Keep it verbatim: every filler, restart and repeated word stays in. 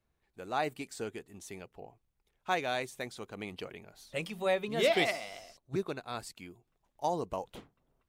the live gig circuit in Singapore. Hi guys, thanks for coming and joining us. Thank you for having us, yeah. Chris. We're going to ask you all about